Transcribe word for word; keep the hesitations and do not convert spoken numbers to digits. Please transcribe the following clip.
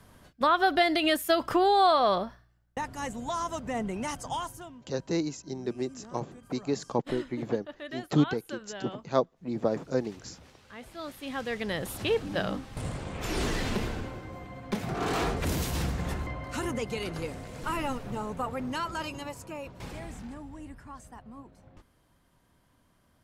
Lava bending is so cool. That guy's lava bending. That's awesome. Cathay is in the midst of biggest corporate revamp in two awesome, decades though. to help revive earnings. I still don't see how they're gonna escape though. How did they get in here? I don't know, but we're not letting them escape. There's no way to cross that moat.